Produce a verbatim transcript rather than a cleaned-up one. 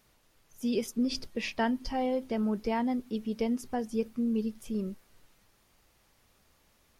Sie ist nicht Bestandteil der modernen evidenzbasierten Medizin.